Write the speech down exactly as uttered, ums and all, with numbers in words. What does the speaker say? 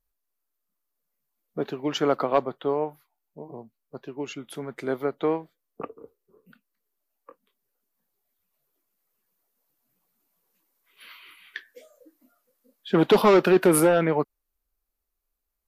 בתרגול של הכרה בטוב, או בתרגול של תשומת לב לטוב, שבתוך הרטריט הזה אני רוצה